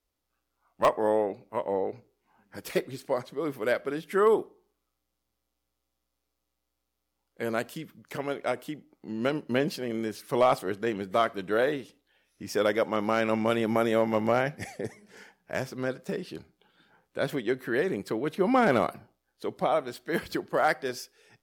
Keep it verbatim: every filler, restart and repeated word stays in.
Uh-oh, uh-oh. I take responsibility for that, but it's true. And I keep coming, I keep mem- mentioning this philosopher. His name is Doctor Dre. He said, I got my mind on money and money on my mind. That's a meditation. That's what you're creating. So what's your mind on? So part of the spiritual practice